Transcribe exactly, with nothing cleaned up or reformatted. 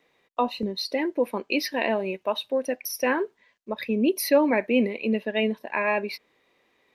Als je een stempel van Israël in je paspoort hebt staan, mag je niet zomaar binnen in de Verenigde Arabische